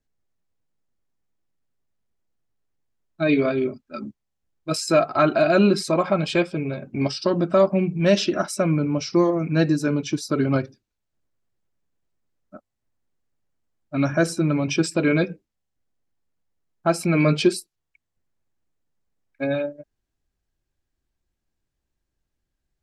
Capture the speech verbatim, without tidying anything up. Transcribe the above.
ايوه ايوه. بس على الاقل الصراحه انا شايف ان المشروع بتاعهم ماشي احسن من مشروع نادي زي مانشستر يونايتد. انا حاسس ان مانشستر يونايتد حاسس ان مانشستر آه